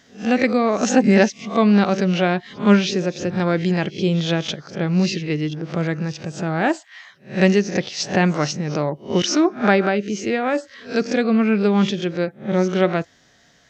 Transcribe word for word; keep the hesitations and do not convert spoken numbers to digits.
Dlatego ostatni raz przypomnę o tym, że możesz się zapisać na webinar pięć rzeczy, które musisz wiedzieć, by pożegnać P C O S. Będzie to taki wstęp właśnie do kursu Bye Bye P C O S, do którego możesz dołączyć, żeby rozgrzebać